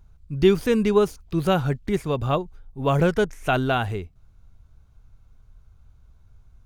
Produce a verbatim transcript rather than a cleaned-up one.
दिवसेंदिवस तुझा हट्टी स्वभाव वाढतच चालला आहे.